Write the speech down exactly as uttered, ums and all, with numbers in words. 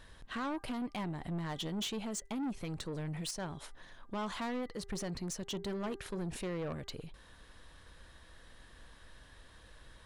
How can Emma imagine she has anything to learn herself, while Harriet is presenting such a delightful inferiority?